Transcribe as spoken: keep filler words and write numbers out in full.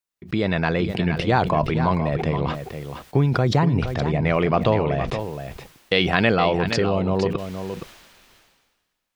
pienenä leikkinyt jääkaapin magneeteilla. Kuinka jännittäviä ne olivat olleet. Ei hänellä ollut silloin ollut